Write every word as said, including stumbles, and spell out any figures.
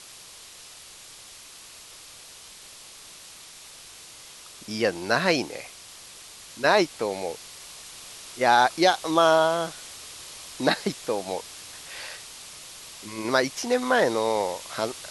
いや、ないね。ないと思う。いや、いや、まあ、ないと思う。うんまあ、いちねんまえのは